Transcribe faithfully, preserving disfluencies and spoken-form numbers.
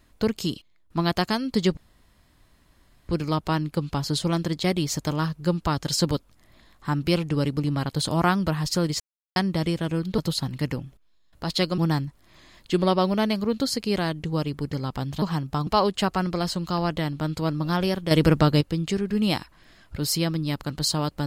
Turki mengatakan tujuh puluh delapan gempa susulan terjadi setelah gempa tersebut. Hampir dua ribu lima ratus orang berhasil diselamatkan dari reruntuhan gedung. Pasca gempa, jumlah bangunan yang runtuh sekira dua ribu delapan ratus. Tanpa ucapan belasungkawa dan bantuan mengalir dari berbagai penjuru dunia, Rusia menyiapkan pesawat bantuan